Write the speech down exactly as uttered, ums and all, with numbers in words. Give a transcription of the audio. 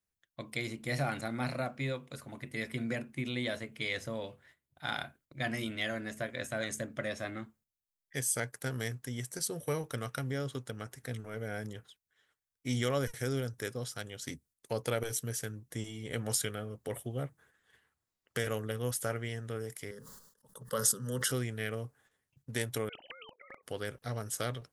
Ok, si quieres avanzar más rápido, pues como que tienes que invertirle y hace que eso ah, gane dinero en esta, esta, esta empresa, ¿no? Exactamente. Y este es un juego que no ha cambiado su temática en nueve años. Y yo lo dejé durante dos años y otra vez me sentí emocionado por jugar. Pero luego estar viendo de que ocupas mucho dinero dentro de poder avanzar